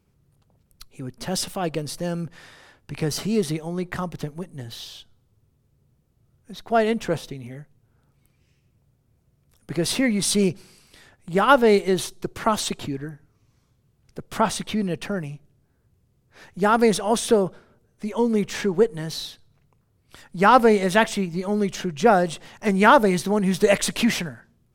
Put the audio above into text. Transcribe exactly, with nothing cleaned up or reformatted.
He would testify against them because he is the only competent witness. It's quite interesting here. Because here you see Yahweh is the prosecutor, the prosecuting attorney. Yahweh is also the only true witness. Yahweh is actually the only true judge, and Yahweh is the one who's the executioner.